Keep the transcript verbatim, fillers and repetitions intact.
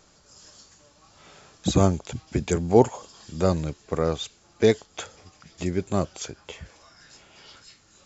санкт петербург дачный проспект девятнадцать